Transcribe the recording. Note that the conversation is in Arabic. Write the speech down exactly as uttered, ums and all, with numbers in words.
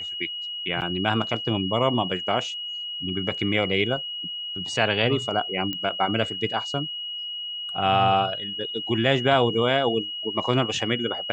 في البيت. يعني مهما اكلت من بره ما بشبعش، إنه بيبقى كميه قليله بسعر غالي، مم. فلا يعني ب- بعملها في البيت احسن. مم. آه الجلاش بقى والرواية وال- والمكرونه البشاميل اللي بحبها